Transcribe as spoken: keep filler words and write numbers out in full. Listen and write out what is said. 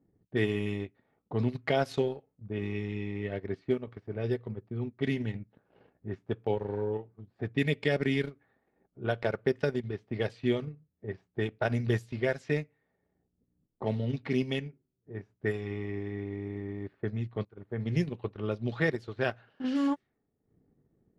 de con un caso de agresión o que se le haya cometido un crimen, este, por, se tiene que abrir la carpeta de investigación, este, para investigarse como un crimen, este, femi- contra el feminismo, contra las mujeres. O sea, Ujú.